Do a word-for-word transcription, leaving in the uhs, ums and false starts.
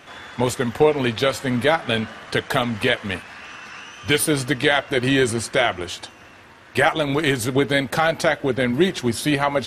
most importantly, Justin Gatlin, to come get me. This is the gap that he has established. Gatlin is within contact, within reach. We see how much